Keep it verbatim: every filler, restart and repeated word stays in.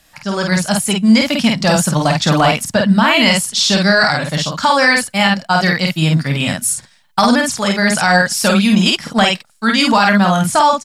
delivers a significant dose of electrolytes, but minus sugar, artificial colors, and other iffy ingredients. Element's flavors are so unique, like fruity watermelon salt,